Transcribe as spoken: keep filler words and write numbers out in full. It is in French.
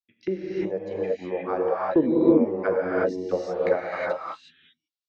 C'est une attitude morale communément admise dans un cas particulier.